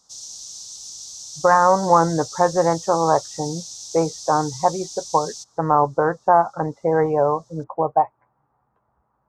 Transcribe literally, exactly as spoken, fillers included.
Brown won the presidential election based on heavy support from Alberta, Ontario and Quebec.